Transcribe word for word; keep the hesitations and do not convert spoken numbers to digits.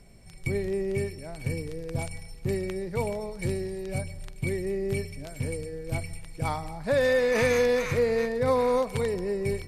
we ya hey ya hey ho hey ya we ya hey ya ya hey hey yo we